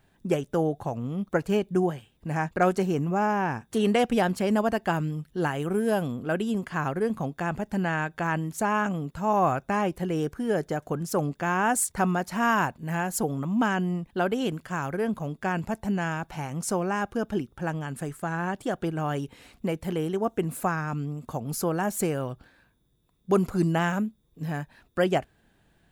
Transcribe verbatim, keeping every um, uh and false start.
ใหญ่โตของประเทศด้วยนะคะเราจะเห็นว่าจีนได้พยายามใช้นวัตกรรมหลายเรื่องเราได้ยินข่าวเรื่องของการพัฒนาการสร้างท่อใต้ทะเลเพื่อจะขนส่งก๊าซธรรมชาตินะคะส่งน้ำมันเราได้เห็นข่าวเรื่องของการพัฒนาแผงโซล่าเพื่อผลิตพลังงานไฟฟ้าที่เอาไปลอยในทะเลเรียกว่าเป็นฟาร์มของโซล่าเซลล์บนผืนน้ำนะคะประหยัด